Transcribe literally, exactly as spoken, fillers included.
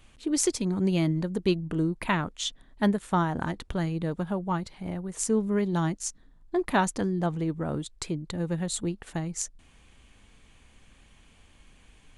She was sitting on the end of the big blue couch, and the firelight played over her white hair with silvery lights and cast a lovely rose tint over her sweet face.